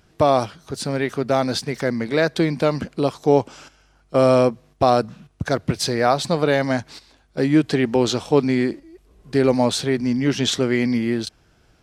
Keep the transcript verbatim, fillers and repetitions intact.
pa, kot sem rekel, danes nekaj megle tu in tam lahko, pa kar precej jasno vreme. Jutri bo v zahodni, deloma v srednji in južni Sloveniji